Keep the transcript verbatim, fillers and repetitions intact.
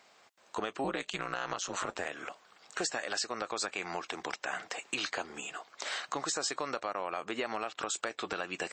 come pure chi non ama suo fratello. Questa è la seconda cosa che è molto importante, il cammino. Con questa seconda parola vediamo l'altro aspetto della vita